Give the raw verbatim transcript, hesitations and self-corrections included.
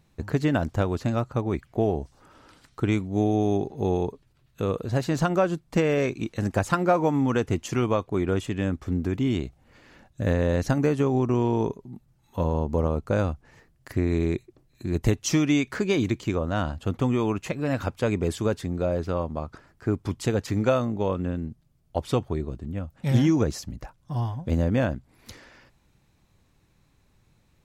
크진 않다고 생각하고 있고 그리고 어, 어, 사실 상가주택 그러니까 상가 건물에 대출을 받고 이러시는 분들이 에, 상대적으로 어, 뭐라고 할까요? 그, 그 대출이 크게 일으키거나 전통적으로 최근에 갑자기 매수가 증가해서 막 그 부채가 증가한 거는 없어 보이거든요. 예. 이유가 있습니다. 어. 왜냐하면